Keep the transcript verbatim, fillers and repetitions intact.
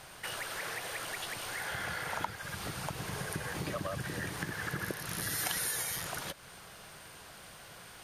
Come up here.